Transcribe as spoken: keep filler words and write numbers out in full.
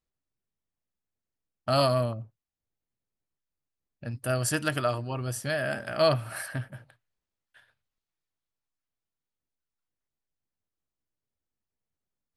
اه اه. انت وصلت لك الاخبار بس ما- اه.